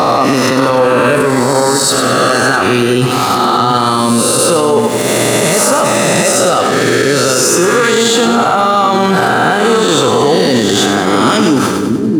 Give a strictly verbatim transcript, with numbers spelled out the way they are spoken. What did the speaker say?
um, you know, whatever works, it's not really. Um, so, heads up, heads up. There's a silver edition, um, there's a golden edition, I remind you.